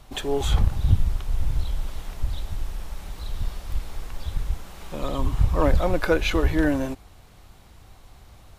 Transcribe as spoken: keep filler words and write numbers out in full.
tools. Um, all right, I'm going to cut it short here and then